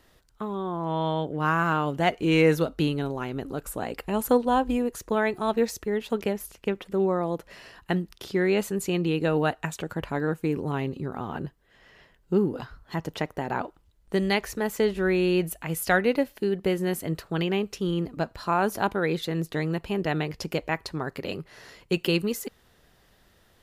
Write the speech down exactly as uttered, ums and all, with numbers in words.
Oh, wow. That is what being in alignment looks like. I also love you exploring all of your spiritual gifts to give to the world. I'm curious in San Diego what astrocartography line you're on. Ooh, have to check that out. The next message reads, I started a food business in twenty nineteen, but paused operations during the pandemic to get back to marketing. It gave me